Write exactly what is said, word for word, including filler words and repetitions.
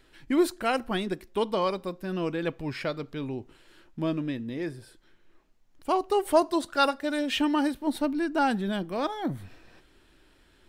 E o Scarpa ainda, que toda hora tá tendo a orelha puxada pelo Mano Menezes. Falta, falta os caras querer chamar a responsabilidade, né? Agora...